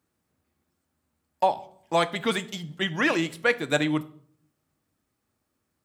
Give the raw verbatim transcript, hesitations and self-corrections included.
Oh, like because he, he really expected that he would